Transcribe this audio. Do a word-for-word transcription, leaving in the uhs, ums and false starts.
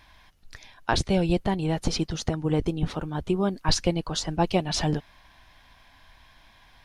Aste horietan idatzi zituzten buletin informatiboen azkeneko zenbakian azaldu.